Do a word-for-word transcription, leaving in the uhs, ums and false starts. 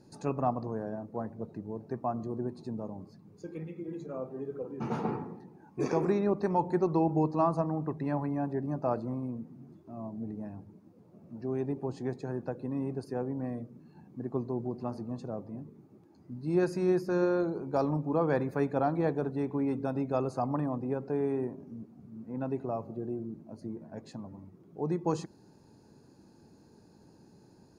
Pistol ਬਰਾਮਦ ਹੋਇਆ ਆ ਪੁਆਇੰਟ ਬੱਤੀ ਬੋਰ ਤੇ ਪੰਜ ਉਹਦੇ ਵਿੱਚ ਜਿੰਦਾ ਰੌਂਦ ਸੀ। ਸਰ ਕਿੰਨੀ ਕਿ ਜਿਹੜੀ ਸ਼ਰਾਬ ਜਿਹੜੀ ਰਿਕਵਰੀ ਹੋਈ? ਰਿਕਵਰੀ ਨਹੀਂ, ਉੱਥੇ ਮੌਕੇ ਤੋਂ ਦੋ ਬੋਤਲਾਂ ਸਾਨੂੰ ਟੁੱਟੀਆਂ ਹੋਈਆਂ ਜਿਹੜੀਆਂ ਤਾਜ਼ੀਆਂ ਹੀ ਮਿਲੀਆਂ ਆ। ਜੋ ਇਹਦੀ ਪੁੱਛਗਿੱਛ 'ਚ ਹਜੇ ਤੱਕ ਇਹਨੇ ਇਹ ਦੱਸਿਆ ਵੀ ਮੈਂ ਮੇਰੇ ਕੋਲ ਦੋ ਬੋਤਲਾਂ ਸੀਗੀਆਂ ਸ਼ਰਾਬ ਦੀਆਂ। ਜੀ ਅਸੀਂ ਇਸ ਗੱਲ ਨੂੰ ਪੂਰਾ ਵੈਰੀਫਾਈ ਕਰਾਂਗੇ, ਅਗਰ ਜੇ ਕੋਈ ਇੱਦਾਂ ਦੀ ਗੱਲ ਸਾਹਮਣੇ ਆਉਂਦੀ ਆ ਤਾਂ ਇਹਨਾਂ ਦੇ ਖਿਲਾਫ ਜਿਹੜੀ ਅਸੀਂ ਐਕਸ਼ਨ ਲਵਾਂਗੇ। ਉਹਦੀ ਪੁੱਛ